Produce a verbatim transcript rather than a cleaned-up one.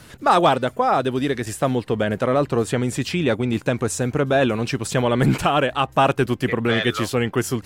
Ma guarda, qua devo dire che si sta molto bene. Tra l'altro siamo in Sicilia, quindi il tempo è sempre bello, non ci possiamo lamentare, a parte tutti che i problemi bello. che ci sono in,